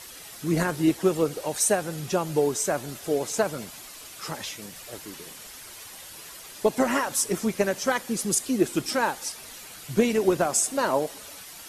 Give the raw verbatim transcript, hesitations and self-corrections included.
we have the equivalent of seven jumbo seven forty-seven crashing every day. But perhaps if we can attract these mosquitoes to traps, bait it with our smell,